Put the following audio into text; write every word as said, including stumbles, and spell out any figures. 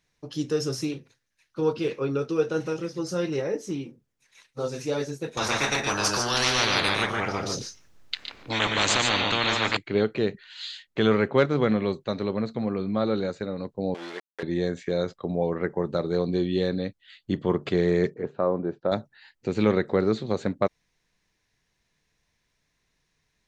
poquito, eso sí, como que hoy no tuve tantas responsabilidades y no sé si a veces te pasa que te pones como a divagar en recuerdos. Me pasa montones porque creo que, que los recuerdos, bueno, los, tanto los buenos como los malos le hacen a uno como vivir experiencias, como recordar de dónde viene y por qué está donde está. Entonces los recuerdos pues, hacen parte